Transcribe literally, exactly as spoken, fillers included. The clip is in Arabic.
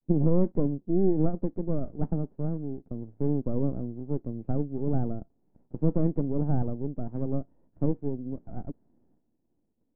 كان في لقطة كده لأحمد فهمي كان في فيلم تقريبا أو مسلسل كان مش عارف بيقول على، بس هو تقريبا كان بيقولها على بنت أو حاجة، اللي هو خوف